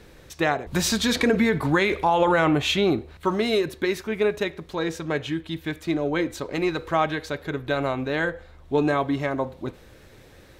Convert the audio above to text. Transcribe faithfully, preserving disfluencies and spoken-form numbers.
static. This is just gonna be a great all-around machine. For me, it's basically gonna take the place of my Juki fifteen oh eight, so any of the projects I could have done on there will now be handled with